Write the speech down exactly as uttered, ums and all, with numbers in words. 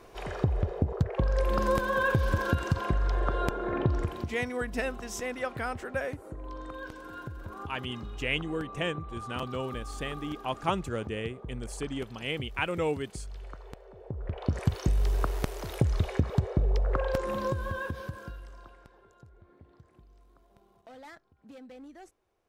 January tenth is Sandy Alcantara Day? I mean, January tenth is now known as Sandy Alcantara Day in the city of Miami. I don't know if it's... Hola, bienvenidos.